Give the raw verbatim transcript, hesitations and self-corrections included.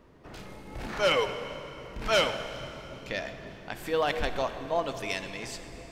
Boom! Boom! Okay, I feel like I got none of the enemies,